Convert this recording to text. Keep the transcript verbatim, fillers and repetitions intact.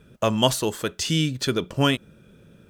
a muscle fatigue to the point